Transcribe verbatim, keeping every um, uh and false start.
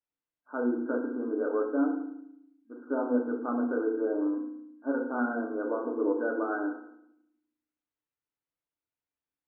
how you start the team to get work done. With Scrum, you have to promise everything ahead of time, you have lots of little deadlines.